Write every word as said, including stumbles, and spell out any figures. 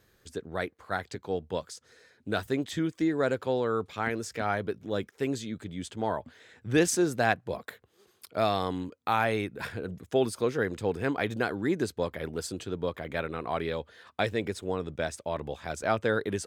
that write practical books. Nothing too theoretical or pie in the sky, but like things that you could use tomorrow. This is that book. Um, I, full disclosure, I even told him I did not read this book. I listened to the book. I got it on audio. I think it's one of the best Audible has out there. It is